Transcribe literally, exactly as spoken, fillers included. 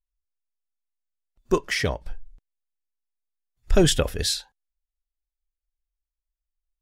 bookshop, post office,